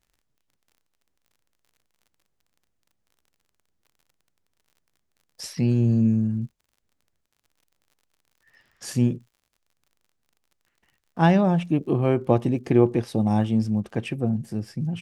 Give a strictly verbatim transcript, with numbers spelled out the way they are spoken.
Sim, sim. Ah, eu acho que o Harry Potter ele criou personagens muito cativantes, assim.